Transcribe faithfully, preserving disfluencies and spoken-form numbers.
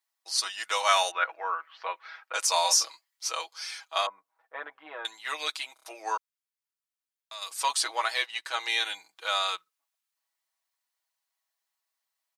So you know how all that works. So that's awesome. So, um, and again, you're looking for uh, folks that want to have you come in and uh,